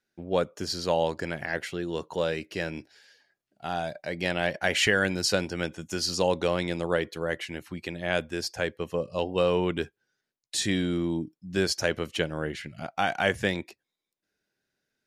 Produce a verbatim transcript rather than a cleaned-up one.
what this is all going to actually look like. And uh, again, I, I share in the sentiment that this is all going in the right direction. If we can add this type of a, a load to this type of generation, I, I think